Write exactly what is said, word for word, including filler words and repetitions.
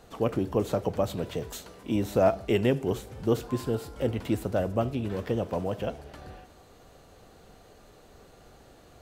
What we call Sacco personal checks is uh, enables those business entities that are banking in Kenya Pamoja